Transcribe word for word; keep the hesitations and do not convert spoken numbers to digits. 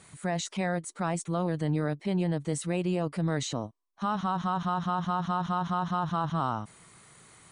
Fresh carrots priced lower than your opinion of this radio commercial. Ha ha ha ha ha ha ha ha ha ha ha ha.